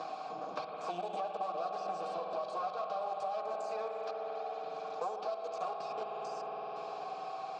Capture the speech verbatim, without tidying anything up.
So you got the legacies of flip flops. So I got my old vibrants here, old type of tone shifts.